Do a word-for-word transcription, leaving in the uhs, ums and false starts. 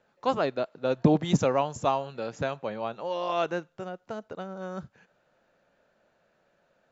Cause like the the Dolby surround sound, the seven point one, oh the